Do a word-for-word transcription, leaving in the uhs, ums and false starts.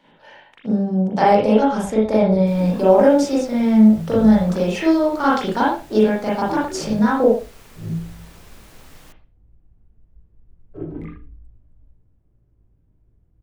음 나 내가 봤을 때는 여름 시즌 또는 인제 휴가 기간 이럴 때가 딱 지나고